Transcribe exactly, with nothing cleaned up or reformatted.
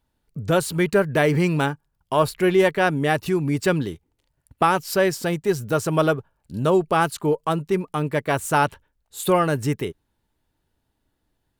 दस मिटर डाइभिङमा अस्ट्रेलियाका म्याथ्यू मिचमले पाँच सय सैँतिस दशमलव नौ पाँचको अन्तिम अङ्कका साथ स्वर्ण जिते।